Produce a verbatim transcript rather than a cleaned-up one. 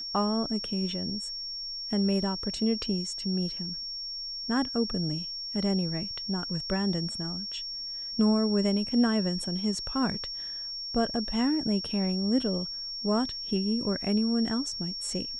all occasions and made opportunities to meet him. Not openly, at any rate, not with Brandon's knowledge, nor with any connivance on his part, but apparently caring little what he or anyone else might see.